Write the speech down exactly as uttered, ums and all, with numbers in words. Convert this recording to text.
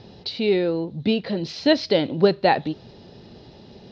to be consistent with that behavior.